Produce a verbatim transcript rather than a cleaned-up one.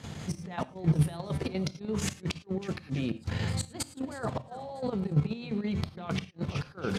that will develop into future worker bees. So this is where all of the bee reproduction occurs.